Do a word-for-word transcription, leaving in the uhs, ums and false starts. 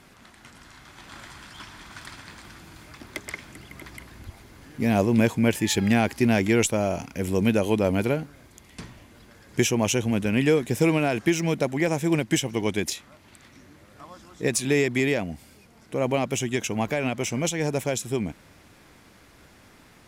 Για να δούμε, έχουμε έρθει σε μια ακτίνα γύρω στα εβδομήντα ογδόντα μέτρα. Πίσω μας έχουμε τον ήλιο και θέλουμε να ελπίζουμε ότι τα πουλιά θα φύγουν πίσω από το κοτέτσι. Έτσι λέει η εμπειρία μου. Τώρα μπορώ να πέσω και έξω. Μακάρι να πέσω μέσα και θα τα ευχαριστηθούμε.